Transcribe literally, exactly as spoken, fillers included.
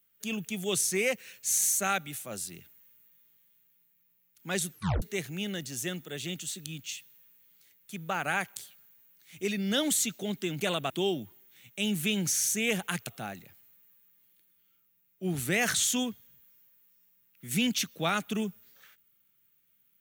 aquilo que você sabe fazer. Mas o texto termina dizendo para a gente o seguinte, que Baraque, ele não se contentou que ela batou em vencer a batalha. O verso vinte e quatro